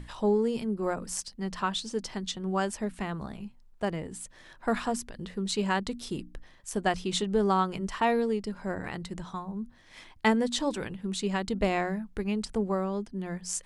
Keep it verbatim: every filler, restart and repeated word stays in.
Wholly engrossed, Natasha's attention was her family, that is, her husband, whom she had to keep so that he should belong entirely to her and to the home, and the children whom she had to bear, bring into the world, nurse,